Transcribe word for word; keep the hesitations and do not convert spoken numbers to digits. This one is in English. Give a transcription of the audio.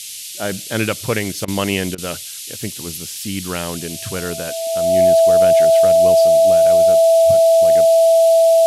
I ended up putting some money into the, I think it was the seed round in Twitter that um, Union Square Ventures, Fred Wilson led. I was at like a